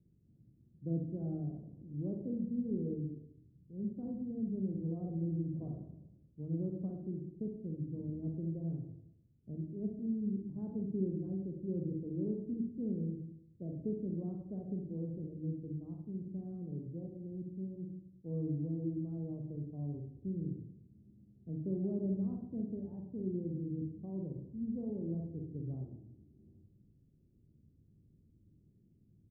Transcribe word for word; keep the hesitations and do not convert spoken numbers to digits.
But uh, what they do is, inside your engine is a lot of moving parts. One of those parts is pistons going up and down. And if we happen to ignite the fuel just a little too soon, that piston rocks back and forth and it makes a knocking sound or detonation, or what we might also call a ping. And so what a knock sensor actually is, is it's called a piezoelectric device.